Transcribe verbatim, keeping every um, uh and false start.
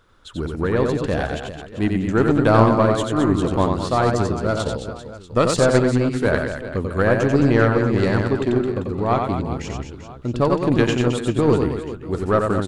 with rails attached, may be driven down by screws upon the sides of the vessel, thus having the effect of gradually narrowing the amplitude of the rocking motion until a condition of stability with reference